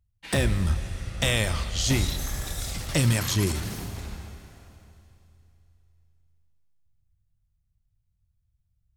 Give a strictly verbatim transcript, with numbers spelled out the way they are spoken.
M R G. M R G.